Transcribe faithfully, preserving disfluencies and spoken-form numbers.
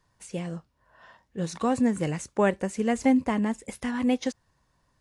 Los goznes de las puertas y las ventanas estaban hechos